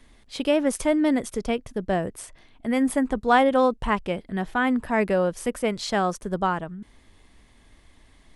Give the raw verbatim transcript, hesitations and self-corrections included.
She gave us ten minutes to take to the boats, and then sent the blighted old packet and a fine cargo of six-inch shells to the bottom.